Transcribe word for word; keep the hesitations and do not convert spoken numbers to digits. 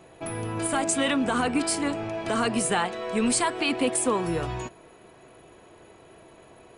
Saçlarım daha güçlü, daha güzel, yumuşak ve ipeksi oluyor.